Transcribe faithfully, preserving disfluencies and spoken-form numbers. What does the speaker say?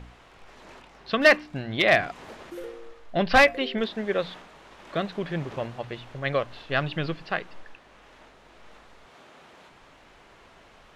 Zum letzten, yeah. Und zeitlich müssen wir das ganz gut hinbekommen, hoffe ich. Oh mein Gott, wir haben nicht mehr so viel Zeit.